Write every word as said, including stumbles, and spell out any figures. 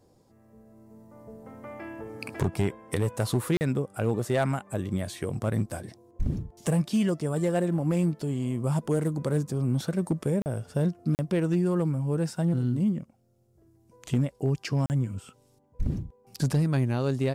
Porque él está sufriendo algo que se llama alienación parental. Tranquilo, que va a llegar el momento y vas a poder recuperarte. No se recupera. O sea, él, me he perdido los mejores años del niño. Tiene ocho años. ¿Tú te has imaginado el día